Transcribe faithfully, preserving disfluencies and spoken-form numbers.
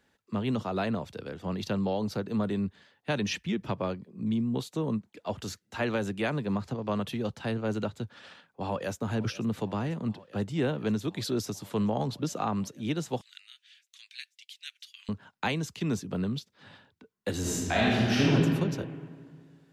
Marie noch alleine auf der Welt war und ich dann morgens halt immer den, ja, den Spielpapa mimen musste und auch das teilweise gerne gemacht habe, aber natürlich auch teilweise dachte, wow, erst eine halbe Stunde vorbei. Und bei dir, wenn es wirklich so ist, dass du von morgens bis abends jedes Wochenende komplett die Kinderbetreuung eines Kindes übernimmst, es ist eigentlich schlimmer als die Vollzeit.